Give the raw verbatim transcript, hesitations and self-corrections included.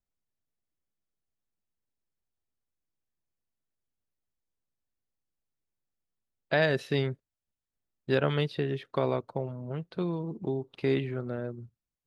É, sim. Geralmente eles colocam muito o queijo, né?